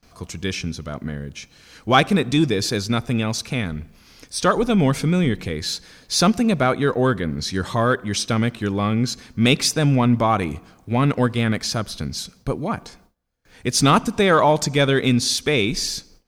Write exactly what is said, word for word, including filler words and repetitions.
traditions about marriage. Why can it do this as nothing else can? Start with a more familiar case. Something about your organs, your heart, your stomach, your lungs, makes them one body, one organic substance. But what? It's not that they are all together in space,